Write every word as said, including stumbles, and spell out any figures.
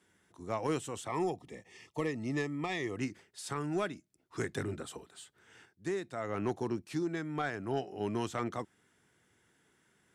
がおよそさんおくで、これにねんまえよりさんわり増えてるんだそうです。データが残るきゅうねんまえの農産価格